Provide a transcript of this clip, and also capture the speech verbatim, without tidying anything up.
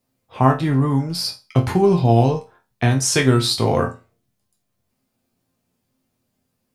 Hardy Rooms, a pool hall and cigar store.